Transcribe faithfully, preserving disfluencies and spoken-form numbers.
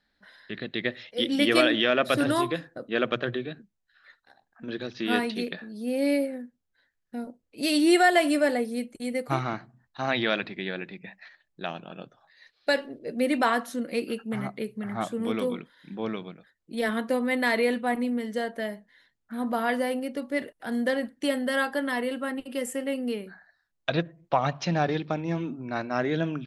ठीक है ठीक है। ये ये वाला लेकिन ये वाला पत्थर सुनो। ठीक है। ये वाला पत्थर ठीक है। मेरे ख्याल से ये हाँ ये ठीक है। ये हाँ, ये ये वाला ये वाला ये ये हाँ देखो। हाँ हाँ, ये वाला ठीक है, ये वाला ठीक है। लाओ लाओ लाओ दो। पर मेरी बात सुनो, ए, एक हाँ मिनट एक मिनट हाँ, सुनो बोलो तो। बोलो बोलो बोलो। यहाँ तो हमें नारियल पानी मिल जाता है, वहां बाहर जाएंगे तो फिर अंदर, इतनी अंदर आकर नारियल पानी कैसे लेंगे? अरे पांच छह नारियल पानी हम ना, नारियल हम